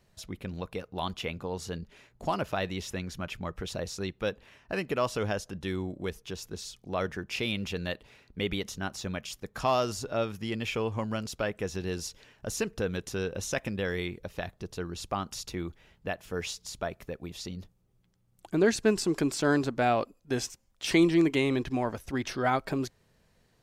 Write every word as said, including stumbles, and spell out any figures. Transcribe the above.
So we can look at launch angles and quantify these things much more precisely. But I think it also has to do with just this larger change in that maybe it's not so much the cause of the initial home run spike as it is a symptom. It's a, a secondary effect. It's a response to that first spike that we've seen. And there's been some concerns about this changing the game into more of a three true outcomes.